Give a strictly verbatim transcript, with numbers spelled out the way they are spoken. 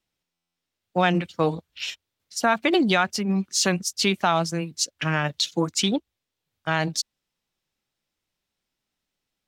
Wonderful. So I've been in yachting since two thousand fourteen, and